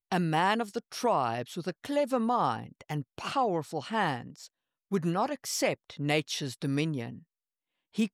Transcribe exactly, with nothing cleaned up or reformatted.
A man of the tribes with a clever mind and powerful hands would not accept nature's dominion. He